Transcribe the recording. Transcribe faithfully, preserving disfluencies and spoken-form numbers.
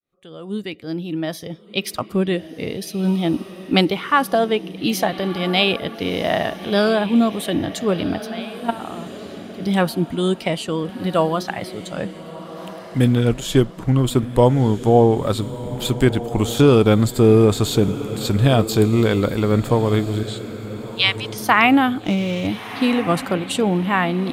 og udviklet en hel masse ekstra på det øh, sidenhen. Men det har stadigvæk i sig den D N A, at det er lavet af hundrede procent naturlige materialer, og det, det her sådan bløde casual, lidt oversized tøj. Men når du siger hundrede procent bomuld, hvor altså, så bliver det produceret et andet sted, og så sendt, sendt hertil, eller, eller hvordan foregår det helt præcis? Ja, vi designer øh, hele vores kollektion herinde